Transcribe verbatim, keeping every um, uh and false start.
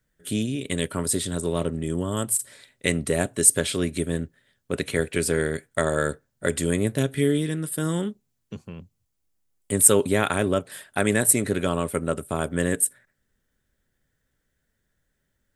key and a conversation has a lot of nuance and depth, especially given what the characters are are are doing at that period in the film. hmm And so, yeah, I love. I mean, that scene could have gone on for another five minutes.